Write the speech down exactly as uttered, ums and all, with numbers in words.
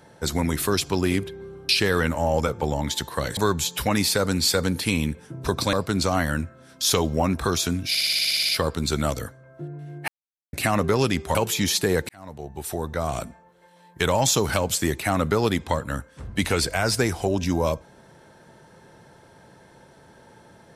as when we first believed, share in all that belongs to Christ. Proverbs twenty-seven seventeen proclaims, sharpens iron, so one person sharpens another. Accountability part helps you stay accountable before God. It also helps the accountability partner because as they hold you up,